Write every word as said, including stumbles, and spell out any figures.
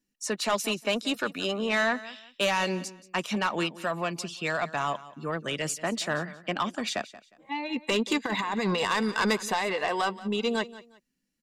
So Chelsea, thank you for being here, and I cannot wait for everyone to hear about your latest venture in authorship. Hey, thank you for having me. I'm I'm excited. I love meeting like